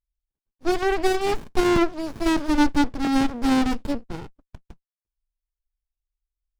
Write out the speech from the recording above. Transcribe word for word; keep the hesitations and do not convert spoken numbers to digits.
De verdad está Ricardo de tu primer barquito.